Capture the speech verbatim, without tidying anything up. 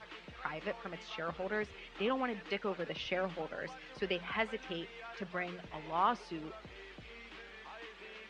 private from its shareholders, they don't want to dick over the shareholders, so they hesitate to bring a lawsuit